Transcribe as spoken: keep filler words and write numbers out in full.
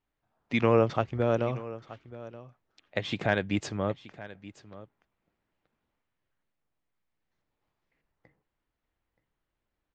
Do you know what I'm talking about at all? Do you know what I'm talking about at all? And she kind of beats him up. And she kind of beats him up.